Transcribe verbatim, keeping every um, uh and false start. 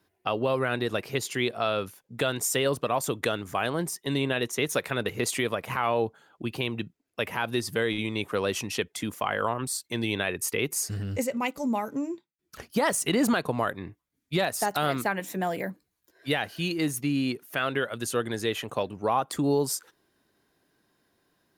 a well-rounded like history of gun sales, but also gun violence in the United States, like kind of the history of like how we came to like have this very unique relationship to firearms in the United States. Mm-hmm. Is it Michael Martin? Yes, it is Michael Martin. Yes. That's why um, it sounded familiar. Yeah, he is the founder of this organization called Raw Tools.